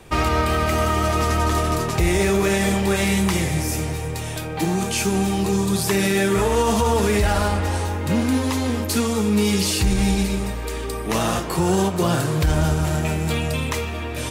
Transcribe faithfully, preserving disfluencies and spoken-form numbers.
Ewe Mwenyezi, uchunguze roho ya mtumishi wako Bwana.